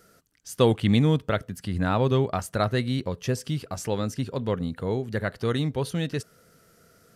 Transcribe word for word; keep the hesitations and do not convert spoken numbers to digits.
Stovky minút praktických návodov a stratégií od českých a slovenských odborníkov, vďaka ktorým posuniete